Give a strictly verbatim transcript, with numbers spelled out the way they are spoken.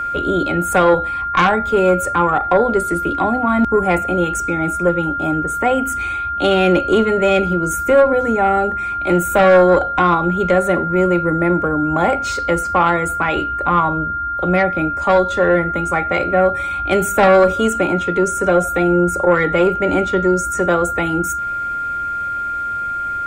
eat. And so our kids, our oldest is the only one who has any experience living in the States, and even then he was still really young, and so um, he doesn't really remember much as far as like um, American culture and things like that go. And so he's been introduced to those things, or they've been introduced to those things.